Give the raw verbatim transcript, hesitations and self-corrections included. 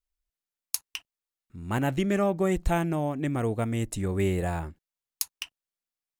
Manathi mĩrongo ĩtano nĩ marũgamĩtio wĩra.